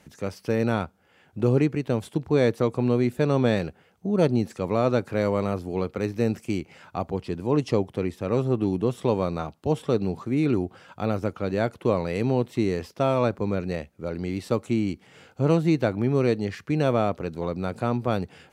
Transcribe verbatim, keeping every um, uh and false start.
scéna. Do hry pritom vstupuje aj celkom nový fenomén. Úradnícka vláda kreovaná z vôle prezidentky a počet voličov, ktorí sa rozhodujú doslova na poslednú chvíľu a na základe aktuálnej emócie je stále pomerne veľmi vysoký. Hrozí tak mimoriadne špinavá predvolebná kampaň,